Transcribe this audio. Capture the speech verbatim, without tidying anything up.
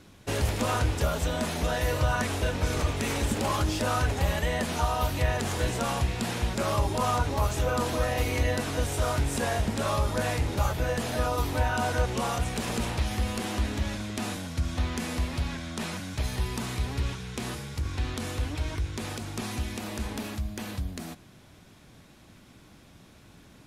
This plot doesn't play like the movies. One shot and it all gets resolved. No one walks away in the sunset. No red carpet, no crowd applause.